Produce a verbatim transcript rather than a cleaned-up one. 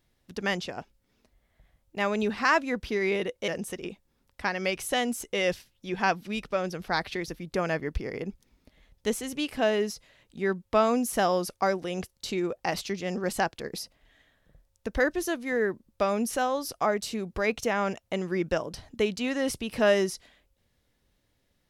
dementia. Now, when you have your period density, kind of makes sense if you have weak bones and fractures if you don't have your period. This is because your bone cells are linked to estrogen receptors. The purpose of your bone cells are to break down and rebuild. They do this because